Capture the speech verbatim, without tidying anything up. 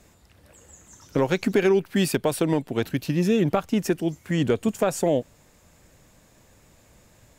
Alors récupérer l'eau de pluie, ce n'est pas seulement pour être utilisé. Une partie de cette eau de pluie doit de toute façon